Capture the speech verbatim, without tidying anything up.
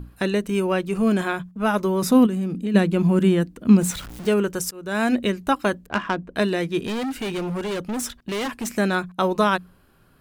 التي يواجهونها بعد وصولهم إلى جمهورية مصر. جولة السودان التقت أحد اللاجئين في جمهورية مصر ليحكي لنا أوضاع